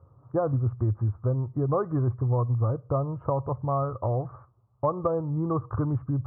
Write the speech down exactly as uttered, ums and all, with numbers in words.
Ja, liebe Spezies, wenn ihr neugierig geworden seid, dann schaut doch mal auf online Bindestrich krimispiel